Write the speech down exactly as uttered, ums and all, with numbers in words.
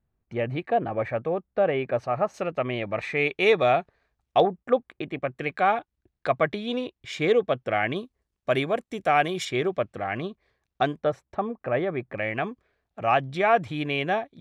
नवत्यधिकनवशतोत्तरैकसहस्रतमे वर्षे एव औट्लुक् इति पत्रिका कपटीनि शेरुपत्राणि, परिवर्तितानि शेरुपत्राणि, अन्तःस्थं क्रयविक्रयणं, राज्याधीनेन